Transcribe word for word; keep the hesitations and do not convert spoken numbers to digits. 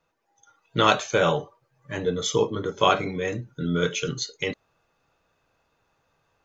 Night fell, and an assortment of fighting men and merchants entered.